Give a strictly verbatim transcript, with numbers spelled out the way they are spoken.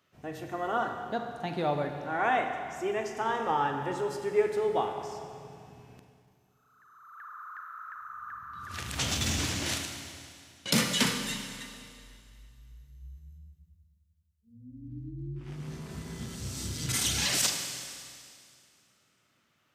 Thanks for coming on. Yep, thank you, Albert. All right, see you next time on Visual Studio Toolbox.